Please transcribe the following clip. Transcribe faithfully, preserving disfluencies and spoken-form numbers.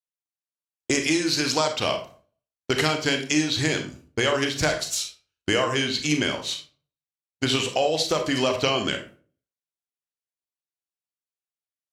It is his laptop. The content is him. They are his texts. They are his emails. This is all stuff he left on there.